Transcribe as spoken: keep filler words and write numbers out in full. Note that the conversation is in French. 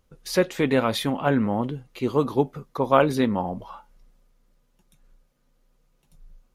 Cette fédération allemande qui regroupe chorals et membres.